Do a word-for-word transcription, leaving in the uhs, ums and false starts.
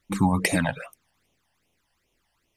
Vancouver, Canada.